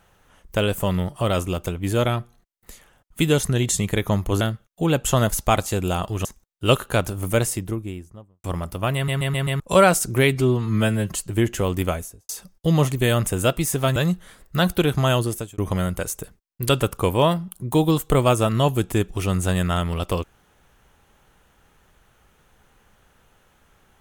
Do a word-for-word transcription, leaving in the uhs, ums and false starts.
telefonu oraz dla telewizora, widoczny licznik rekompozycji, ulepszone wsparcie dla urządzeń, Logcat w wersji drugiej z nowym formatowaniem oraz Gradle Managed Virtual Devices, umożliwiające zapisywanie, na których mają zostać uruchomione testy. Dodatkowo Google wprowadza nowy typ urządzenia na emulatorze.